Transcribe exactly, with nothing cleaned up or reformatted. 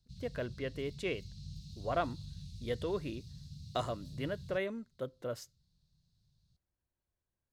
प्रत्यकल्प्यते चेत् वरं यतोहि अहं दिनत्रयं तत्र